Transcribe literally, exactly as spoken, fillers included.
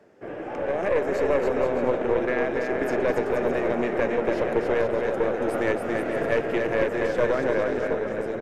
A helyezése lassan lassan hogy reál, és egy picit lehetett volna még a méter jobb, és akkor fel lehet volna húzni egy-két helyezéssel, de annyira is